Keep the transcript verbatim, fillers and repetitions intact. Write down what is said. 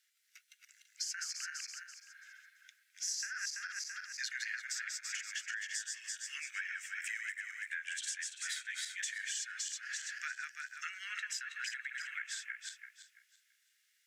But, uh, but unwanted sounds can be noise.